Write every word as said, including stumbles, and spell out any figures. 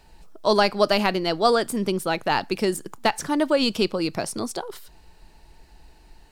or like what they had in their wallets and things like that, because that's kind of where you keep all your personal stuff.